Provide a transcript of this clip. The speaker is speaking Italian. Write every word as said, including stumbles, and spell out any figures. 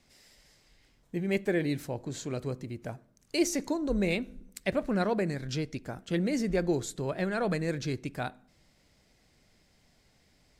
Devi mettere lì il focus sulla tua attività. E secondo me è proprio una roba energetica, cioè il mese di agosto è una roba energetica